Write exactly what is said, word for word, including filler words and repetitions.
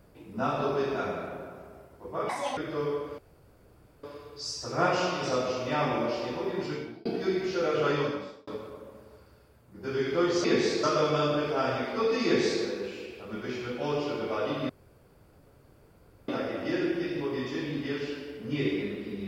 Na to pytanie. Popatrzcie, to strasznie zabrzmiało, już nie powiem, że głupio i przerażająco. Gdyby ktoś jest, zadał nam pytanie, kto Ty jesteś? A my byśmy oczy wywalili takie wielkie i powiedzieli, wiesz, nie wiem, kim